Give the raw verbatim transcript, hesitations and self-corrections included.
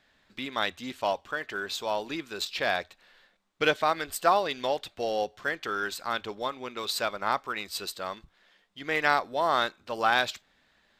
be my default printer, so I'll leave this checked. But if I'm installing multiple printers onto one Windows seven operating system, you may not want the last